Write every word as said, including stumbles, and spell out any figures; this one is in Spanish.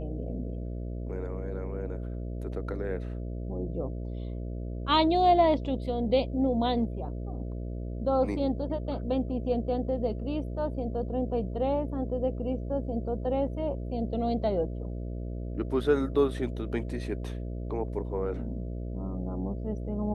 Bien, bien, bien. Buena, buena, buena. Te toca leer. Voy yo. Año de la destrucción de Numancia. doscientos veintisiete antes de Cristo, ciento treinta y tres antes de Cristo, ciento trece, ciento noventa y ocho. Le puse el doscientos veintisiete, como por joder. Hagamos este como